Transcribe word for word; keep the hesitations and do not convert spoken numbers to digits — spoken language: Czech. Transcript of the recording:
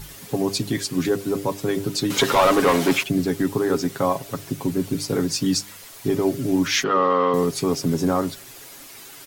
pomocí těch služeb zaplacených, to celý překládáme do angličtiny z jakýkoliv jazyka a pak ty cognitive services jedou už, co zase mezinárodní